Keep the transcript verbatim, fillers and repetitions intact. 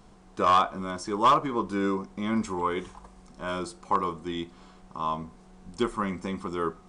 dot, and then I see a lot of people do Android as part of the um, differing thing for their